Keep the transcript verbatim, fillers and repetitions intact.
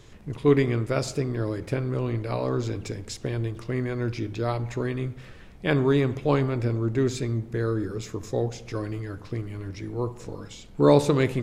including investing nearly ten million dollars into expanding clean energy job training and reemployment and reducing barriers for folks joining our clean energy workforce. We're also making